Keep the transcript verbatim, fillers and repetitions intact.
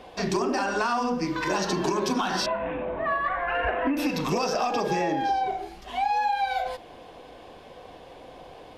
Don't allow the grass to grow too much. If it grows out of hand,